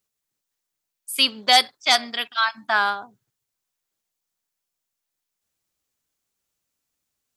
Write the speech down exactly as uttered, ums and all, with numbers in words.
Shivdatt Chandrakanta.